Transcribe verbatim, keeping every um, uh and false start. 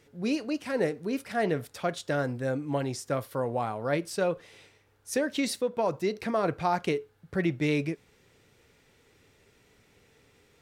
We we kind of we've kind of touched on the money stuff for a while, right? So Syracuse football did come out of pocket pretty big.